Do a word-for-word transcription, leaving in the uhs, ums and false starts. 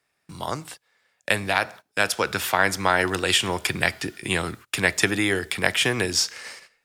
month. And that that's what defines my relational connect, you know, connectivity or connection is